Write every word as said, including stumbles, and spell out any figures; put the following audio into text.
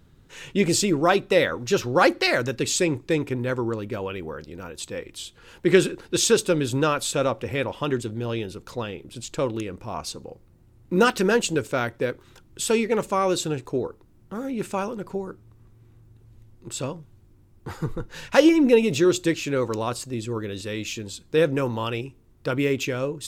You can see right there, just right there, that the same thing can never really go anywhere in the United States because the system is not set up to handle hundreds of millions of claims. It's totally impossible. Not to mention the fact that, so you're going to file this in a court. All right, you file it in a court. So? How are you even going to get jurisdiction over lots of these organizations? They have no money. W H O,